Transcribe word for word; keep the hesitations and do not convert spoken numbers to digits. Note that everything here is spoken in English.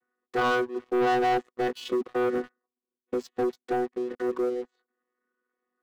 Die before I ask that sheep herder his first dark and ugly.